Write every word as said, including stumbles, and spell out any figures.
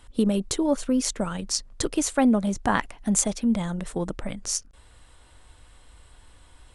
He made two or three strides, took his friend on his back, and set him down before the prince.